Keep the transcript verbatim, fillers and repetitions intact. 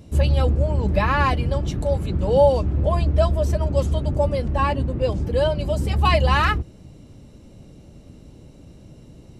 foi em algum lugar e não te convidou, ou então você não gostou do comentário do Beltrano e você vai lá